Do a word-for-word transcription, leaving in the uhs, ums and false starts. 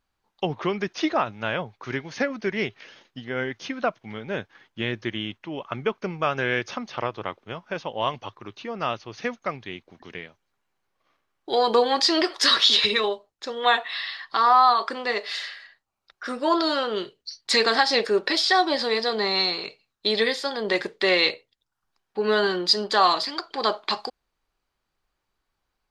어, 그런데 티가 안 나요. 그리고 새우들이 이걸 키우다 보면은 얘들이 또 암벽 등반을 참 잘하더라고요. 해서 어항 밖으로 튀어나와서 새우깡도 있고 그래요. 어, 너무 충격적이에요. 정말. 아, 근데 그거는 제가 사실 그 펫샵에서 예전에 일을 했었는데 그때 보면은 진짜 생각보다